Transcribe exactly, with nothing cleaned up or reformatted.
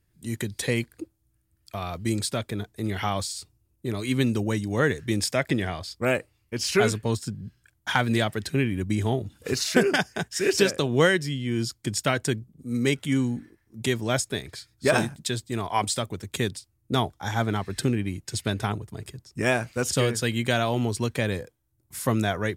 you could take uh, being stuck in in your house, you know, even the way you word it, being stuck in your house. Right. It's true. As opposed to having the opportunity to be home. It's true. It's just the words you use could start to make you give less thanks. Yeah. So just, you know, oh, I'm stuck with the kids. No, I have an opportunity to spend time with my kids. Yeah, that's so good. It's like you got to almost look at it from that right